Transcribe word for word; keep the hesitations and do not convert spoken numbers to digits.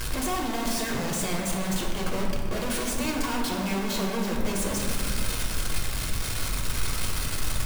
As I have no servant sense, Master Pickwick, but if we stand watching here, we shall lose our places.